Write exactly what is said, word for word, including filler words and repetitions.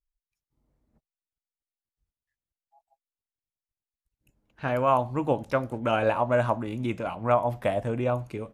Hay quá ông, rốt cuộc trong cuộc đời là ông đã học được những gì từ ổng rồi, ông kể thử đi ông, kiểu